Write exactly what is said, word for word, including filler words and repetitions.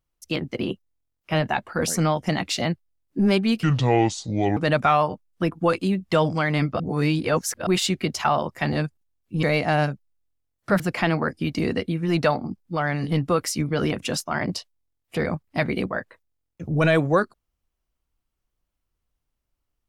Anthony, kind of that personal right. connection. Maybe you can tell us a little bit about like what you don't learn in book. Wish you could tell kind of your uh, the kind of work you do that you really don't learn in books. You really have just learned through everyday work. When I work